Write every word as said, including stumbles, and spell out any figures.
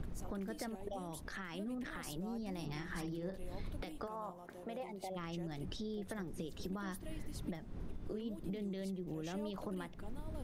คนก็จะมาหลอกขายนู่นขายนี่อะไรนะขายเยอะแต่ก็ไม่ได้อันตรายเหมือนที่ฝรั่งเศสที่ว่าแบบอุ้ยเดินเดินอยู่แล้วมีคนมา